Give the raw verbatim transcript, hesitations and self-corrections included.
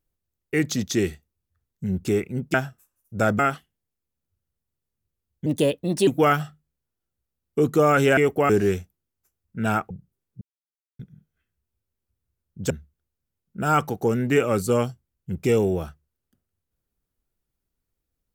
Echiche nke nke daba nke nchịkwa oke ọhịa kwere na n'akụkụ ndị ọzọ nke ụwa.